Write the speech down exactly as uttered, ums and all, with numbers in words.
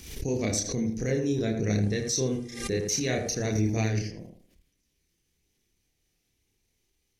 povas kompreni la grandecon de tia travivaĵo.